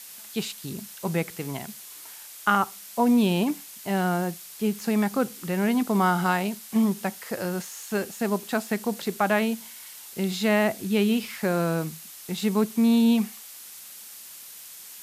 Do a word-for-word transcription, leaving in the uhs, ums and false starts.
těžký, objektivně. A oni, ti, co jim jako denodenně pomáhají, tak se občas jako připadají, že jejich životní